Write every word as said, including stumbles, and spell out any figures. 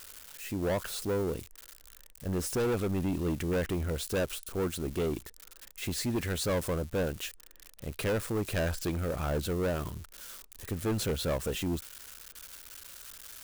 She walked slowly, and instead of immediately directing her steps towards the gate, she seated herself on a bench, and carefully casting her eyes around, to convince herself that she was